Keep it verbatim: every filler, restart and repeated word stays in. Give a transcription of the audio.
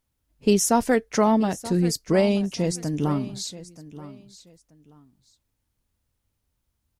He suffered trauma he suffered to his brain, trauma chest, and lungs. Brain, chest and lungs.